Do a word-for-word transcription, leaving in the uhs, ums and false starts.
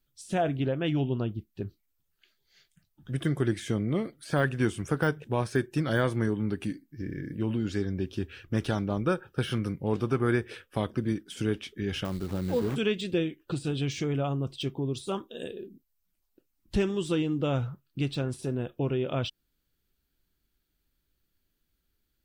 sergileme yoluna gittim. Bütün koleksiyonunu sergiliyorsun. Fakat bahsettiğin Ayazma yolundaki e, yolu üzerindeki mekandan da taşındın. Orada da böyle farklı bir süreç yaşandı zannediyorum. O süreci de kısaca şöyle anlatacak olursam e, Temmuz ayında geçen sene orayı açtım.